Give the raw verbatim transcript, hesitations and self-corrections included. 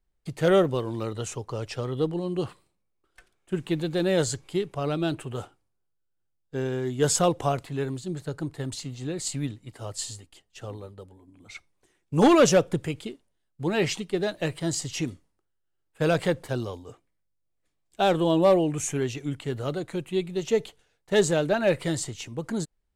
ki terör baronları da sokağa çağrıda bulundu. Türkiye'de de ne yazık ki parlamentoda e, yasal partilerimizin bir takım temsilcileri sivil itaatsizlik çağrılarında bulundular. Ne olacaktı peki? Buna eşlik eden erken seçim, felaket tellallığı. Erdoğan var olduğu sürece ülke daha da kötüye gidecek. Tezelden erken seçim. Bakınız